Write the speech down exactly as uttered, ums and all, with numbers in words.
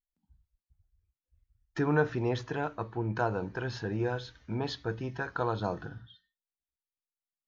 Té una finestra apuntada amb traceries més petita que les altres.